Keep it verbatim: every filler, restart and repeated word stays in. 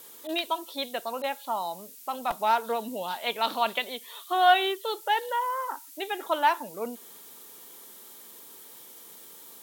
นี่ต้องคิดเดี๋ยวต้องเรียกซ้อมต้องแบบว่ารวมหัวเอกละครกันอีกเฮ้ยสุดเต้นนะนี่เป็นคนแรกของรุ่น